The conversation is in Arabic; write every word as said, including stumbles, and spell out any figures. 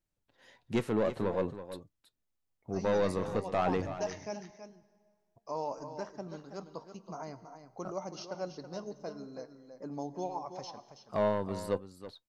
جه في الوقت الغلط ايوه وبوظ هو الخطة طبعا عليهم. اتدخل. اه اتدخل من غير تخطيط معاهم، كل واحد اشتغل بدماغه فالموضوع فشل. اه بالظبط.